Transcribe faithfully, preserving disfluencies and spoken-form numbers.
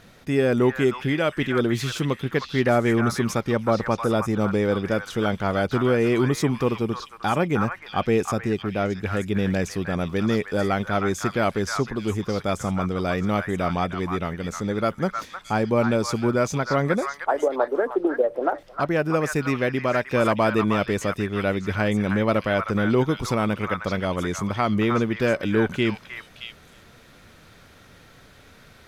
ලෝකයේ ක්‍රීඩා පිටිවල විශේෂම ක්‍රිකට් ක්‍රීඩාවේ උණුසුම් සතියක් බවට පත් වෙලා තියෙනවා මේ වන විටත් ශ්‍රී ලංකාව ඇතුළුව ඒ උණුසුම් තොරතුරු අරගෙන අපේ සතියේ ක්‍රීඩා විග්‍රහය ගෙන එන්නයි සූදානම් වෙන්නේ. ලංකාවේ සිට අපේ සුපුරුදු හිතවතා සම්බන්ධ වෙලා ඉන්නවා ක්‍රීඩා මාධ්‍යවේදී රංගන සෙනවිරත්න. ආයුබෝවන් සුබෝදෑසනක් රංගන. ආයුබෝවන් මధుර සුබෝදෑසන. අපි අද දවසේදී වැඩි බරක් ලබා දෙන්නේ අපේ සතියේ ක්‍රීඩා විග්‍රහයෙන් මෙවර පැවැත්වෙන ලෝක කුසලාන ක්‍රිකට් තරඟාවලිය සඳහා මේ වන විට ලෝකයේ